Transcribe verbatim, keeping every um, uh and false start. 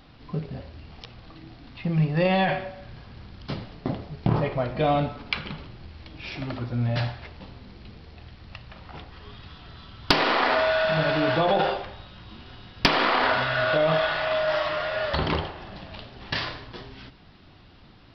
Put the chimney there. Take my gun, shoot it within there. I'm going to do a double. There we go.